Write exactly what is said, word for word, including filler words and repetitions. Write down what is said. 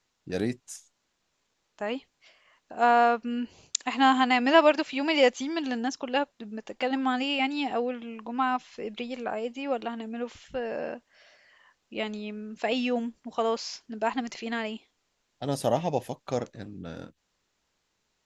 يا ريت. طيب. أم، احنا هنعملها برضو في يوم اليتيم اللي الناس كلها بت- بتتكلم عليه، يعني اول جمعة في ابريل عادي، ولا هنعمله في يعني في اي يوم وخلاص نبقى احنا متفقين عليه؟ انا صراحة بفكر ان